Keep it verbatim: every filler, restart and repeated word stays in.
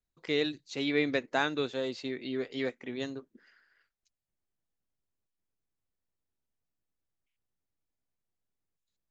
que él se iba inventando, o sea, y se iba, iba escribiendo.